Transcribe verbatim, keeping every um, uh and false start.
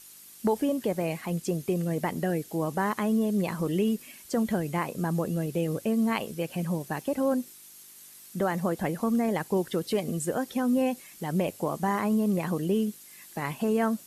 Bộ phim kể về hành trình tìm người bạn đời của ba anh em nhà hồ ly trong thời đại mà mọi người đều e ngại việc hẹn hò và kết hôn. Đoạn hội thoại hôm nay là cuộc trò chuyện giữa Kyung-hye là mẹ của ba anh em nhà hồ ly và Hae-young